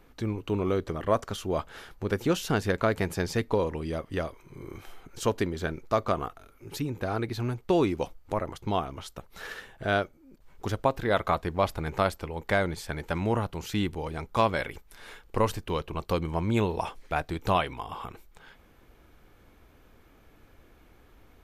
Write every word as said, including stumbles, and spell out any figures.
tunnu löytävän ratkaisua, mutta että jossain siellä kaiken sen sekoilun ja, ja sotimisen takana siintää ainakin semmoinen toivo paremmasta maailmasta. Ää, kun se patriarkaatin vastainen taistelu on käynnissä, niin tämän murhatun siivoojan kaveri, prostituoituna toimiva Milla, päätyy Taimaahan.